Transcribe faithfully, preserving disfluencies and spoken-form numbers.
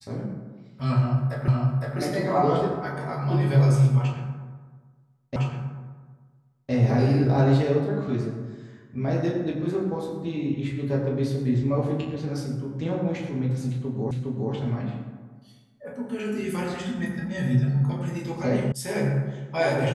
sabe? Aham, aham. É por isso Aí que tem tem aquela, aquela, outra. aquela manivelazinha embaixo, né? Embaixo, né? É, aí ali já é outra coisa. Mas de- depois eu posso te explicar também sobre isso. Mas eu fiquei pensando assim, tu tem algum instrumento assim que tu gosta, que tu gosta mais? É porque eu já tive vários instrumentos na minha vida, eu nunca aprendi a tocar nenhum. Sério. Sério. Olha,